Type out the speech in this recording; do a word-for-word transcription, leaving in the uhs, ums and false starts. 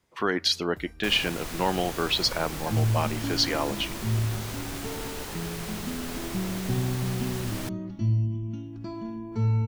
incorporates the recognition of normal versus abnormal body physiology.